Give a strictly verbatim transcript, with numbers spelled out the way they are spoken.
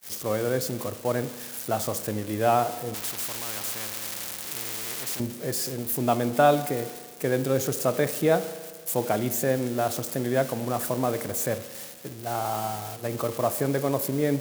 Los proveedores incorporen la sostenibilidad en su forma de hacer. Es, es fundamental que, que dentro de su estrategia focalicen la sostenibilidad como una forma de crecer. La, la incorporación de conocimiento